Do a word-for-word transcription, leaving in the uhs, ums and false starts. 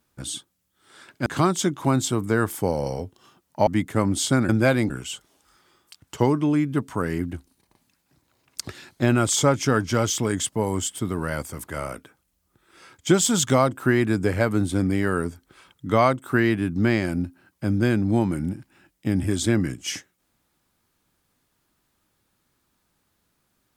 As a consequence of their fall, all become sinners, and that incurs, totally depraved, and as such are justly exposed to the wrath of God. Just as God created the heavens and the earth, God created man and then woman in his image.